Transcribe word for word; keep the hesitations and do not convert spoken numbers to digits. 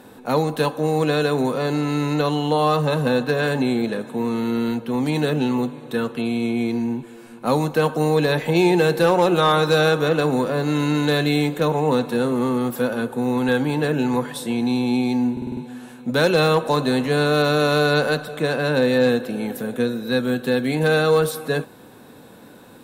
أو تقول لو أن الله هداني لكنت من المتقين أو تقول حين ترى العذاب لو أن لي كرة فأكون من المحسنين بلى قد جاءتك آياتي فكذبت بها واستكبرت